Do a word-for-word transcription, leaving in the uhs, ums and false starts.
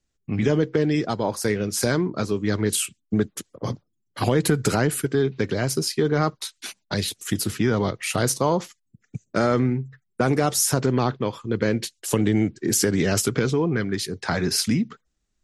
Mhm. Wieder mit Benny, aber auch Zaire Sam. Also wir haben jetzt mit heute drei Viertel der Glasses hier gehabt. Eigentlich viel zu viel, aber scheiß drauf. Ähm, dann gab's, hatte Mark noch eine Band, von denen ist er die erste Person, nämlich Tidal Sleep.